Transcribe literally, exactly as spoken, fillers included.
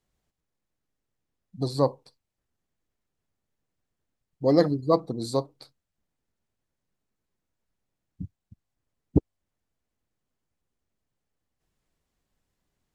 بالظبط. بقول لك بالظبط بالظبط.